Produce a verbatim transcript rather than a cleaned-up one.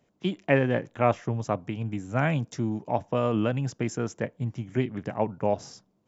It added that classrooms are being designed to offer learning spaces that integrate with the outdoors.